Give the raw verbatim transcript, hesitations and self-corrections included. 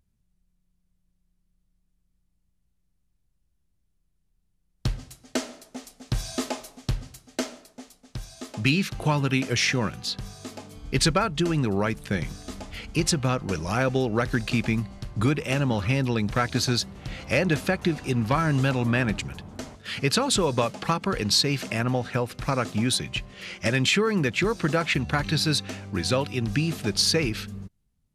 Beef quality assurance. It's about doing the right thing. It's about reliable record keeping, good animal handling practices, and effective environmental management. It's also about proper and safe animal health product usage and ensuring that your production practices result in beef that's safe,